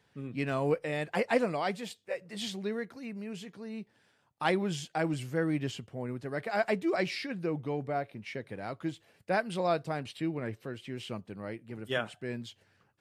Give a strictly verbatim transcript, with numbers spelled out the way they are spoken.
mm. you know, and I, I don't know. I just, this is lyrically, musically, I was, I was very disappointed with the record. I, I do, I should though go back and check it out because that happens a lot of times too when I first hear something, right? Give it a yeah. few spins.